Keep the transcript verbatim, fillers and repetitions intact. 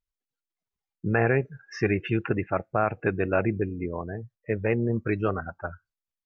Meret si rifiuta di far parte della ribellione e venne imprigionata.